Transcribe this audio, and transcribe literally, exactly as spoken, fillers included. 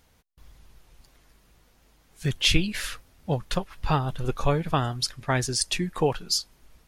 The chief or top part of the coat of arms comprises two quarters.